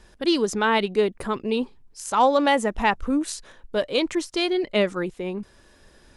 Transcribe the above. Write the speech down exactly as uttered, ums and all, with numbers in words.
But he was mighty good company, solemn as a papoose, but interested in everything.